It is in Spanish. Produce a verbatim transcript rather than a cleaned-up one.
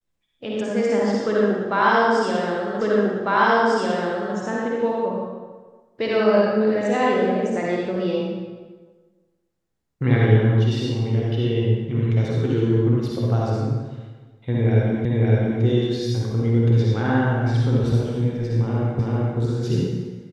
Entonces están súper ocupados y hablamos súper ocupados y hablamos bastante poco. Pero gracias a Dios me está yendo bien. Me alegra muchísimo. Mira que en mi caso, pues yo vivo con mis papás, ¿no? General, generalmente ellos están conmigo entre semana, a veces cuando están los fines de semana, cosas así.